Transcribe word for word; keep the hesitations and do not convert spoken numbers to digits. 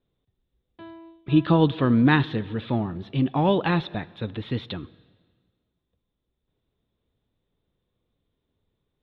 He called for massive reforms in all aspects of the system.